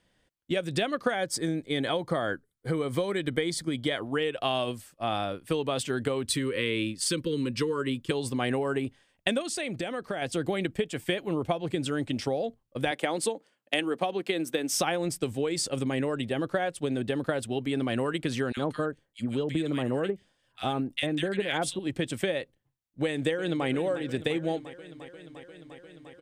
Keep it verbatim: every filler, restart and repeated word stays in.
You have the Democrats in, in Elkhart who have voted to basically get rid of uh, filibuster, go to a simple majority, kills the minority. And those same Democrats are going to pitch a fit when Republicans are in control of that council. And Republicans then silence the voice of the minority Democrats when the Democrats will be in the minority, because you're in Elkhart, you will be in the minority. Um, and they're going to absolutely pitch a fit when they're in the minority that they won't.